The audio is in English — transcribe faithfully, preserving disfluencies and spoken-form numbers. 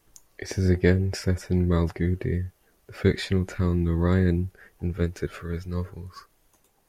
It is again set in Malgudi, the fictional town Narayan invented for his novels.